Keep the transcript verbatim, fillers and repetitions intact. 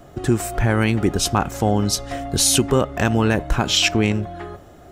Bluetooth pairing with the smartphones, the Super AMOLED touchscreen,